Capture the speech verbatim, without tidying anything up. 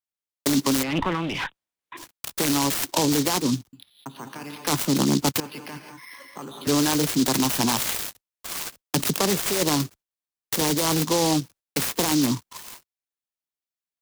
la impunidad en Colombia, que nos obligaron a sacar el caso de la Unión Patriótica a los tribunales internacionales. Aquí pareciera que haya algo extraño